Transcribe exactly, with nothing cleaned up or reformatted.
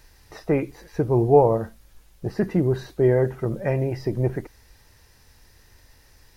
States Civil War, the city was spared from any significant